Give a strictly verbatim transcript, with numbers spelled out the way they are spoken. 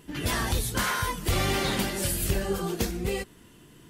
Now it's my dance to the music.